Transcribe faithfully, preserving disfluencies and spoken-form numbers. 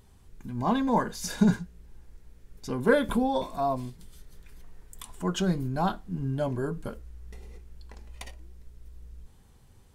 Monty Morris. So very cool. Um, fortunately not numbered, but